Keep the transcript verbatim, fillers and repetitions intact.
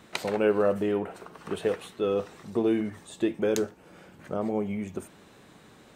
So whenever I build, just helps the glue stick better. Now I'm going to use the